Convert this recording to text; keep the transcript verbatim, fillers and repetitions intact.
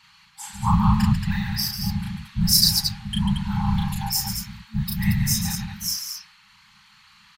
One of the players assisted to the defenses at various levels.